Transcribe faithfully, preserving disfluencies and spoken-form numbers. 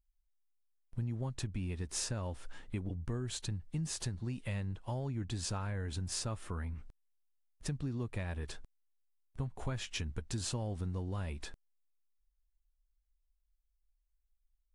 When you want to be it itself, it will burst and instantly end all your desires and suffering. Simply look at it. Don't question, but dissolve in the light.